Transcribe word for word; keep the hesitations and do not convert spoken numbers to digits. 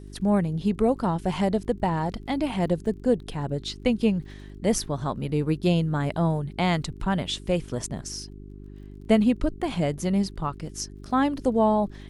Next morning, he broke off a head of the bad and a head of the good cabbage, thinking, "This will help me to regain my own and to punish faithlessness." Then he put the heads in his pockets, climbed the wall,